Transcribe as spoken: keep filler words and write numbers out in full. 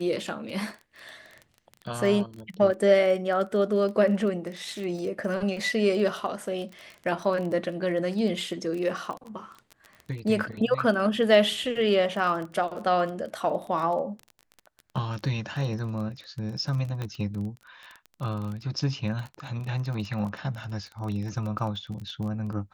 业上面。所以以啊，后对你要多多关注你的事业，可能你事业越好，所以然后你的整个人的运势就越好吧。你也可对对对，那你有可能是在事业上找到你的桃花哦。啊，对，他也这么，就是上面那个解读，呃，就之前很很久以前我看他的时候也是这么告诉我说，那个